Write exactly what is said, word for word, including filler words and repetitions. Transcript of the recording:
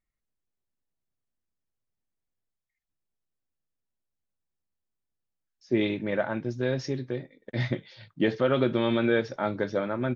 Sí, mira, antes de decirte, yo espero que tú me mandes, aunque sea una